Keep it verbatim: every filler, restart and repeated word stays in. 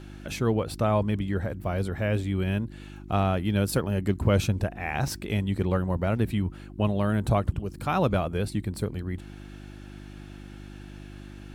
Not sure what style maybe your advisor has you in. Uh, you know, it's certainly a good question to ask, and you can learn more about it. If you want to learn and talk with Kyle about this, you can certainly reach